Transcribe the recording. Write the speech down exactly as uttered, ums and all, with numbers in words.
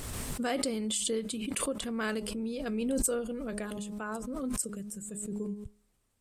Weiterhin stellt die hydrothermale Chemie Aminosäuren, organische Basen und Zucker zur Verfügung.